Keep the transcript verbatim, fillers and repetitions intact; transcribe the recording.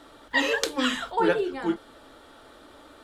โอ้ยอีกอ่ะ